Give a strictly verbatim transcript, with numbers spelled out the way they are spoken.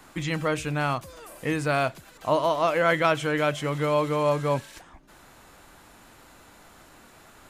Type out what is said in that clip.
G impression now. It is uh I'll, I'll, I got you, I got you. I'll go, I'll go, I'll go.